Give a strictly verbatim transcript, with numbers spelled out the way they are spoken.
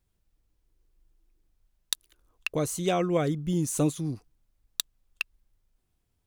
Kwasialu ai binsansu.